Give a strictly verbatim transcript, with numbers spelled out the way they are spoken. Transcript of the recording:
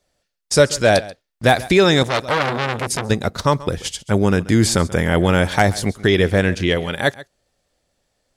such that that feeling of like, oh, I want to get something accomplished. I want to do something. I want to have some creative energy. I want to act.